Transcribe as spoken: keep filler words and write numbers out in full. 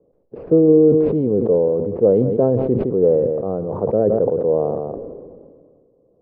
数チームと実はインターンシップであの働いたことは